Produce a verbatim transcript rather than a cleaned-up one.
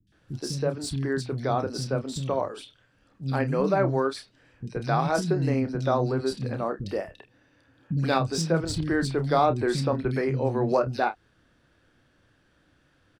the seven spirits of God and the seven stars. I know thy works, that thou hast a name, that thou livest and art dead. Now, the seven spirits of God, there's some debate over what that